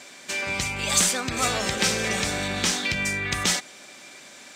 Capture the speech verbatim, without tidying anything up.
Yes, amor.